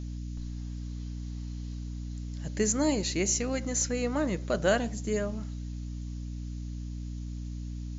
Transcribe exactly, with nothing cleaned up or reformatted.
А ты знаешь, я сегодня своей маме подарок сделала.